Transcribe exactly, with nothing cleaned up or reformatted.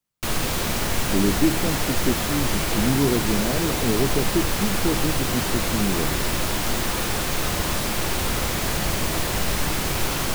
Pour le décompte successif du niveau régional, on reportait tout projet de construction nouvelle.